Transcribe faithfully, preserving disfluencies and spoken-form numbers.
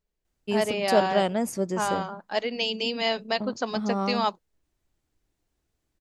ये अरे सब चल रहा यार। है ना इस वजह से। हाँ, अरे नहीं नहीं, मैं मैं म, कुछ समझ सकती हूँ हाँ। आप।